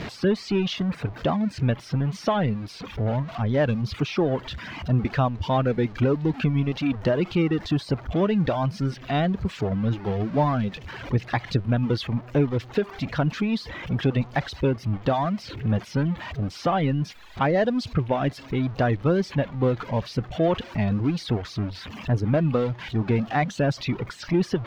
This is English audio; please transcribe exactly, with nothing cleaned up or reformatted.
Association for Dance Medicine and Science, or I A D A M S for short, and become part of a global community dedicated to supporting dancers and performers worldwide, with active members from over fifty countries, including experts in dance, medicine, and science. I A D A M S provides a diverse network of support and resources. As a member, you'll gain access to exclusive